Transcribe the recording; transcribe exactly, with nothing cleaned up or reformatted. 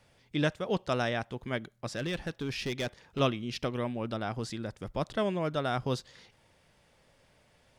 illetve ott találjátok meg az elérhetőséget Lali Instagram oldalához, illetve Patreon oldalához.